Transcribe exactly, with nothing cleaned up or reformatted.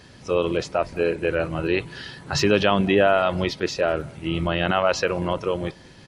todo el staff de, de Real Madrid. Ha sido ya un día muy especial y mañana va a ser un otro muy